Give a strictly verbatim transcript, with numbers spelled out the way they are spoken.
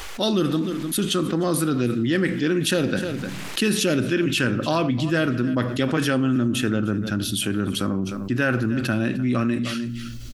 Alırdım, sırt çantamı hazır ederdim. Yemeklerim içeride. içeride. Kes işaretlerim içeride. Abi giderdim. Bak yapacağım en önemli şeylerden bir tanesini söylerim sana hocam. Giderdim bir tane bir hani